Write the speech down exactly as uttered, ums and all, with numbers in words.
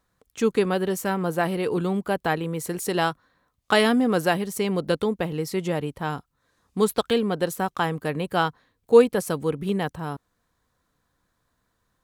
چونکہ مدرسہ مظاہر علوم کا تعلیمی سلسلہ قیام مظاہر سے مدتوں پہلے سے جاری تھا مستقل مدرسہ قائم کرنے کا کوئی تصور بھی نہ تھا ۔